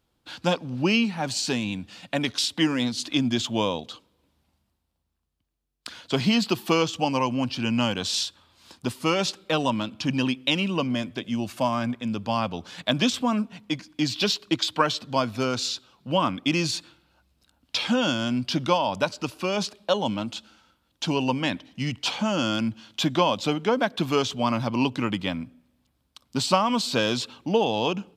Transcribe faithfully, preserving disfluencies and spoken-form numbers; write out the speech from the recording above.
that we have seen and experienced in this world. So here's the first one that I want you to notice. The first element to nearly any lament that you will find in the Bible. And this one is just expressed by verse one. It is turn to God. That's the first element to a lament. You turn to God. So go back to verse one and have a look at it again. The psalmist says, Lord,